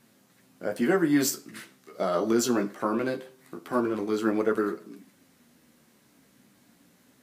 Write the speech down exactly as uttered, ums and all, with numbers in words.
Uh, if you've ever used uh, alizarin permanent, or permanent alizarin, whatever